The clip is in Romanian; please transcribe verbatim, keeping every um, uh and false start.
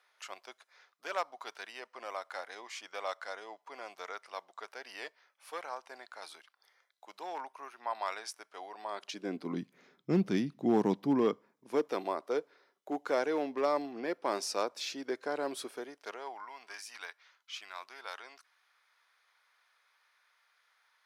Ciontâc, de la bucătărie până la careu și de la careu până în dărăt la bucătărie, fără alte necazuri. Cu două lucruri m-am ales de pe urma accidentului. Întâi, cu o rotulă vătămată, cu care umblam nepansat și de care am suferit rău luni de zile, și în al doilea rând,